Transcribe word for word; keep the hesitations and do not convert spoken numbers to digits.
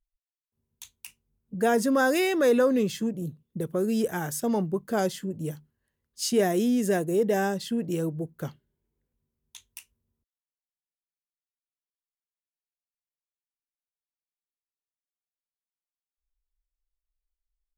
Gajimare mai launin shuɗi da fari a saman bukka shuɗiya, ciyayi zagaye da shuɗiyar bukka.